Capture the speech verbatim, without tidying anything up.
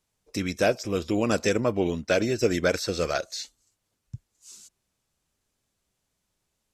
Les activitats les duen a terme voluntàries de diverses edats.